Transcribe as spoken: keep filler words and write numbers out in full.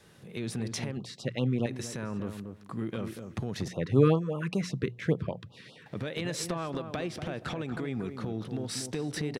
It was an attempt to emulate the sound of, of Portishead, who are, I guess, a bit trip-hop, but in a style that bass player Colin Greenwood called more stilted